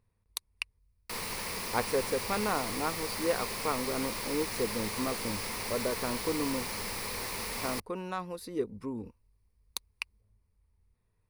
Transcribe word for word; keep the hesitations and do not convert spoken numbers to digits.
Akyerɛkyerɛkwan a n'ahosuo yɛ akokɔangua no retɛ bɛnkum pon. Ɔda kanko no mu. Kanko no n'ahosuo yɛ blue.